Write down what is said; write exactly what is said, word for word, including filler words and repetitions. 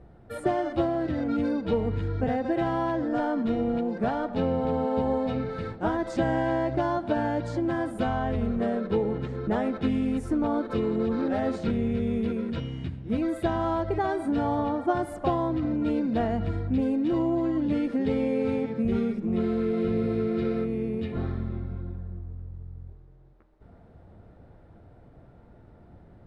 Se vrnil bo, prebrala mu ga bo, a če ga več nazaj ne bo, naj pismo tu leži. In vsak dan znova spomni me minulih lepih dni.